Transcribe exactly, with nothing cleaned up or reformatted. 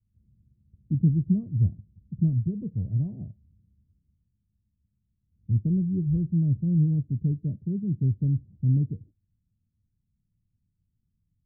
Because it's not just. It's not biblical at all. And some of you have heard from my friend who wants to take that prison system and make it